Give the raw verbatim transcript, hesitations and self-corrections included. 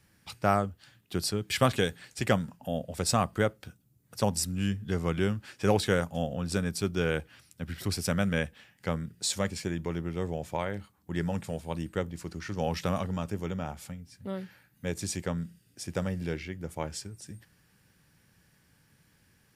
portable, tout ça. Puis je pense que, tu sais, comme on, on fait ça en prep, on diminue le volume. C'est drôle parce qu'on on lisait une étude euh, un peu plus tôt cette semaine, mais comme souvent, qu'est-ce que les bodybuilders vont faire ou les mondes qui vont faire des preps, des photoshoots vont justement augmenter le volume à la fin. Ouais. Mais tu sais, c'est comme, c'est tellement illogique de faire ça, tu sais.